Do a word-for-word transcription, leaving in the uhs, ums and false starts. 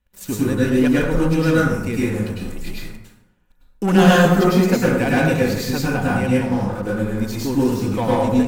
Sulle degli approvvigionamenti energetici. Una professionista britannica di sessanta anni è morta per il discorso di Covid